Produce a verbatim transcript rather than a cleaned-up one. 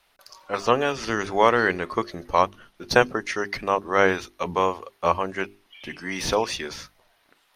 As long as there is water in the cooking pot, the temperature cannot rise above a hundred degrees Celsius.